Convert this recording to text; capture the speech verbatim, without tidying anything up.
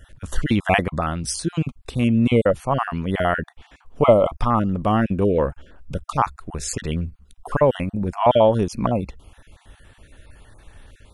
The three vagabonds soon came near a farmyard where, upon the barn door, the cock was sitting, crowing with all his might.